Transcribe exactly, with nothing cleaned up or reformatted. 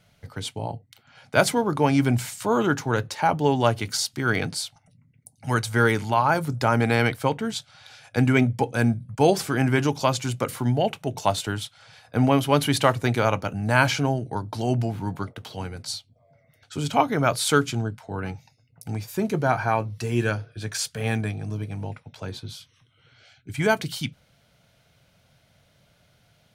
Chris Wall. That's where we're going even further toward a Tableau-like experience, where it's very live with dynamic filters, and doing bo and both for individual clusters, but for multiple clusters. And once once we start to think about about national or global rubric deployments. So as we're talking about search and reporting, and we think about how data is expanding and living in multiple places, if you have to keep